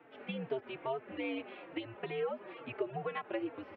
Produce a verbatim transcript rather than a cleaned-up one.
distintos tipos de, de empleos y con muy buena predisposición.